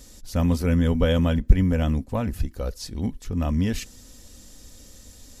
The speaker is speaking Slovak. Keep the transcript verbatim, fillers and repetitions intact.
Samozrejme, obaja mali primeranú kvalifikáciu, čo na mieš